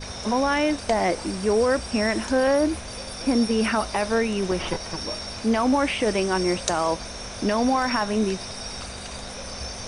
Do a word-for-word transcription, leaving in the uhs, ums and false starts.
Normalize that your parenthood can be however you wish it to look. No more shoulding on yourself. No more having these